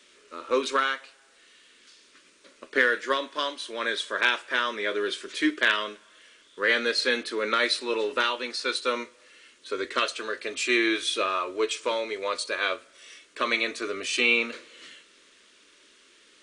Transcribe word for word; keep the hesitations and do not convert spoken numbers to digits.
a hose rack, a pair of drum pumps. One is for half pound, the other is for two pound. Ran this into a nice little valving system so the customer can choose uh, which foam he wants to have coming into the machine.